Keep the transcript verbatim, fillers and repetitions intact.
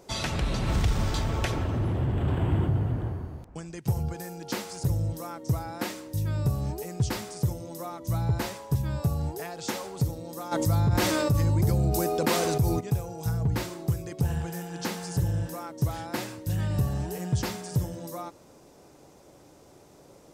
When they pump it in the Jeeps, it's gon' rock right. True. In the streets, it's gon' rock right. True. At a show, it's gon' rock right. True. Here we go with the butters, boo. You know how we do. When they pump it in the Jeeps, it's gon' rock right. In the streets, it's gon' rock.